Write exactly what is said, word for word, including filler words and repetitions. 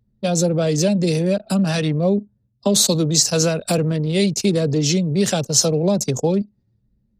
ئازەربایجان دەیەوێ ئەم هەریمە و ئەو سەد و بیست هەزار ئەرمەنیەی تێدا دەژین بیخاتە سەر وڵاتی خۆی